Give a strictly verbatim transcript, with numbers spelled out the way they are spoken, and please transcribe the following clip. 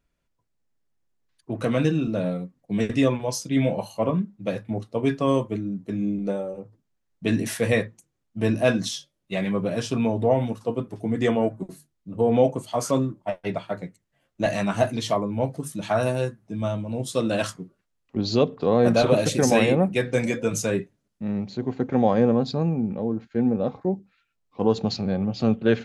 وكمان الكوميديا المصري مؤخرا بقت مرتبطة بال... بال... بالإفيهات، بالقلش. يعني ما بقاش الموضوع مرتبط بكوميديا موقف، اللي هو موقف حصل هيضحكك. لا، أنا هقلش على الموقف لحد ما ما نوصل لآخره. بالظبط، اه فده يمسكوا بقى شيء فكرة سيء معينة. جدا جدا سيء. مم، يمسكوا فكرة معينة مثلا من أول الفيلم لآخره. خلاص مثلا، يعني مثلا تلاقي